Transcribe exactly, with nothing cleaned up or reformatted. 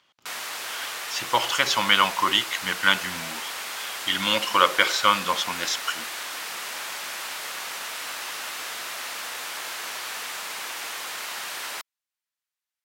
Ses portraits sont mélancoliques mais pleins d'humour. Il montre la personne dans son esprit.